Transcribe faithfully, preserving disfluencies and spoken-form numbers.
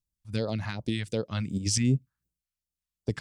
if they're unhappy, if they're uneasy, the